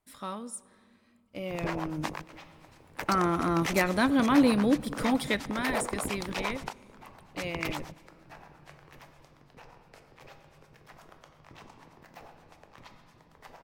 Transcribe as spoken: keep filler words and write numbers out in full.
Phrase, euh, en, en regardant vraiment les mots, puis concrètement, est-ce que c'est vrai? Euh,